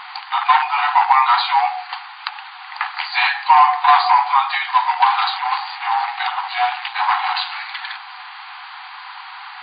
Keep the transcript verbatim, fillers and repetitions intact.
Le nombre de recommandations, c'est trois cent trente et un recommandations qui ont fait l'objet d'une évaluation.